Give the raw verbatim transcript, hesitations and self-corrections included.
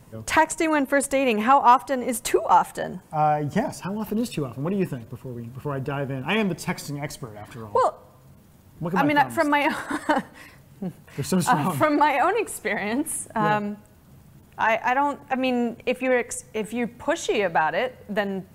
Texting when first dating, how often is too often? Uh, yes, how often is too often? What do you think before we before I dive in? I am the texting expert after all. Well, Look at I my mean, thumbs. from my They're so strong. Uh, from my own experience, um, yeah. I, I don't. I mean, if you're ex if you're pushy about it, then